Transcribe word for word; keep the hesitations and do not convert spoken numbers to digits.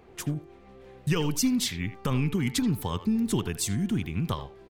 初，要坚持党对政法工作的绝对领导，